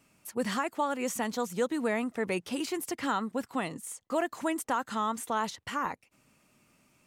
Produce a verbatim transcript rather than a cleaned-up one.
With high-quality essentials you'll be wearing for vacations to come with Quince. Go to quince.com slash pack